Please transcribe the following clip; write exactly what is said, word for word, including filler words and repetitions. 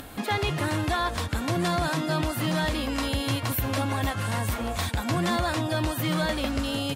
chanikanga amuna wanga muzivalini kufunga mwana kazi amuna wanga muzivalini